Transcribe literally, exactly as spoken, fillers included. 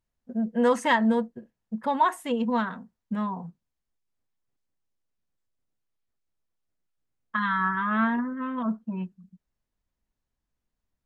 No, o sea, no, ¿cómo así, Juan? No. Ah, ok.